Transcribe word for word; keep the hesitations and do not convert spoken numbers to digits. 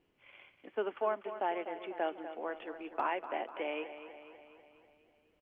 And so the forum decided in two thousand four to revive that day